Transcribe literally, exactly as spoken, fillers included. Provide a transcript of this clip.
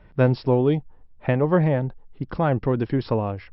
Then slowly, hand over hand, he climbed toward the fuselage.